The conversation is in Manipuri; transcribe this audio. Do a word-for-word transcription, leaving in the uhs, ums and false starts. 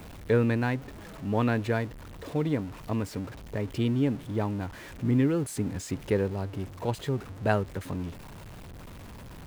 ꯏꯜꯃꯦꯅꯥꯏꯠ, ꯃꯣꯅꯥꯖꯥꯏꯠ, ꯊꯣꯔꯤꯌꯝ ꯑꯃꯁꯨꯡ ꯇꯥꯏꯇꯦꯅꯤꯌꯝ ꯌꯥꯎꯅ ꯃꯤꯅꯔꯦꯜꯁꯤꯡ ꯑꯁꯤ ꯀꯦꯔꯂꯥꯒꯤ ꯀꯣꯁꯇꯦꯜ ꯕꯦꯜꯠꯇ ꯐꯪꯏ꯫